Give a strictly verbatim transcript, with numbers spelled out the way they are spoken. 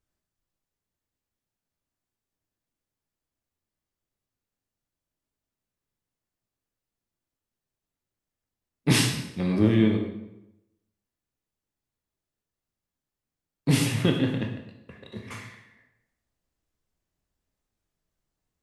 Não duvido.